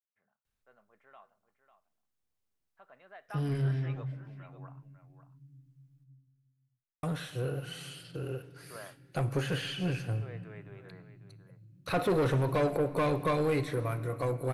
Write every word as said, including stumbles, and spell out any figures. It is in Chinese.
他怎么会知道他？会知道他？他肯定在当时是一个公众人物了。当时是，对，但不是世人。对对对对对对对。他做过什么高高高高位置吧？你知道高官